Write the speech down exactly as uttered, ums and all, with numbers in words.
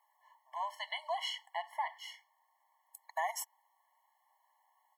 both in English and French. Nice.